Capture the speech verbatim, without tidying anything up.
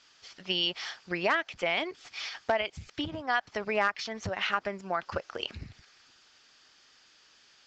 the reactants, but it's speeding up the reaction so it happens more quickly.